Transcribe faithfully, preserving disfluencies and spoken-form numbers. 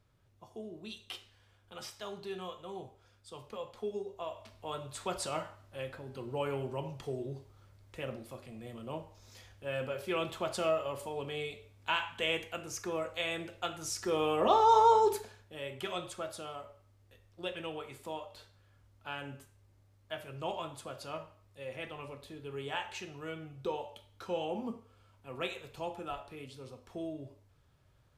a whole week and I still do not know. So I've put a poll up on Twitter uh, called the Royal Rum Poll. Terrible fucking name, I know. Uh, but if you're on Twitter or follow me at dead underscore end underscore old, uh, get on Twitter, let me know what you thought. And if you're not on Twitter, uh, head on over to the reaction room dot com, and right at the top of that page there's a poll